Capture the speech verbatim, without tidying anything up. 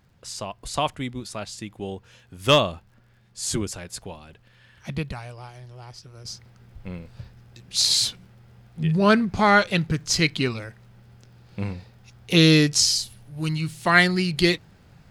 so- soft reboot slash sequel, The Suicide Squad. I did die a lot in The Last of Us. Mm. Yeah. One part in particular, mm. it's when you finally get